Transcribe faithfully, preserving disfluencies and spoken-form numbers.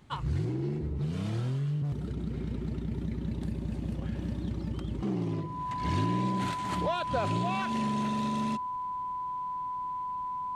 What the fuck?